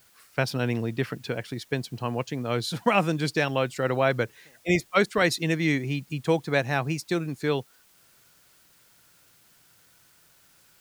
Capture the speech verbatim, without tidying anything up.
fascinatingly different to actually spend some time watching those rather than just download straight away. But in his post-race interview, he he talked about how he still didn't feel